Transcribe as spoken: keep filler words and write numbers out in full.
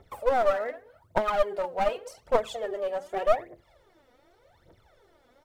forward on the white portion of the needle threader,